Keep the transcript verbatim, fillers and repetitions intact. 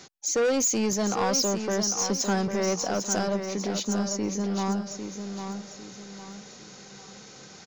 Silly season Silly also season refers also to time periods outside of traditional season long.